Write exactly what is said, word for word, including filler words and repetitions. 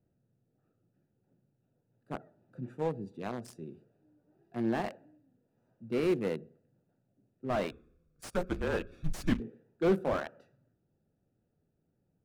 got control of his jealousy and let David, like, slip the good. Go for it.